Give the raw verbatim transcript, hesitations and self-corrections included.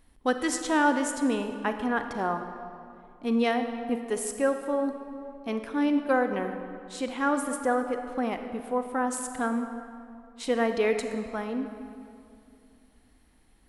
What this child is to me, I cannot tell. And yet, if the skillful and kind gardener should house this delicate plant before frosts come, should I dare to complain?